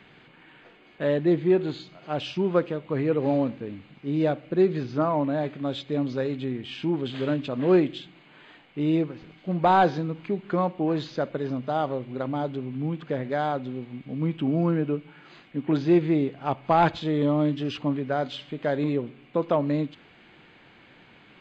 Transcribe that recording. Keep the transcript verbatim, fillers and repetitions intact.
É, devido à chuva que ocorreram ontem e a previsão, né, que nós temos aí de chuvas durante a noite, e com base no que o campo hoje se apresentava, o gramado muito carregado, muito úmido, inclusive a parte onde os convidados ficariam totalmente